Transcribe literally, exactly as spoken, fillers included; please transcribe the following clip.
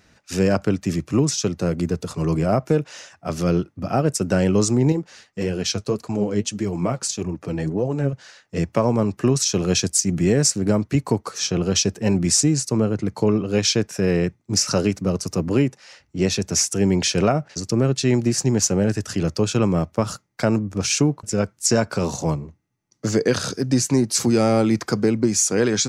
ואפל טי וי פלוס של תאגיד הטכנולוגיה אפל, אבל בארץ עדיין לא זמינים רשתות כמו אייץ' בי או Max של אולפני וורנר, פארמן פלוס של רשת סי בי אס, וגם פיקוק של רשת אן בי סי, זאת אומרת לכל רשת מסחרית בארצות הברית, יש את הסטרימינג שלה, זאת אומרת שאם דיסני מסמלת את תחילתו של המהפך כאן בשוק, זה רק קצה הקרחון. ואיך דיסני צפויה להתקבל בישראל? יש